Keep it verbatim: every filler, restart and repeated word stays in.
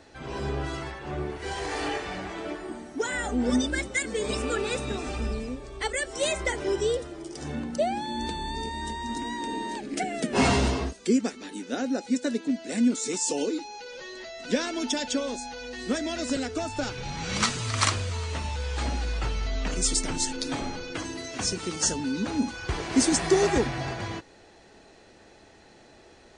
¡Wow! Woody va a estar feliz con esto. ¡Habrá fiesta, Woody! ¡Qué barbaridad! ¿La fiesta de cumpleaños es hoy? ¡Ya, muchachos! ¡No hay monos en la costa! Por eso estamos aquí. Hacer feliz a un niño. ¡Eso es todo!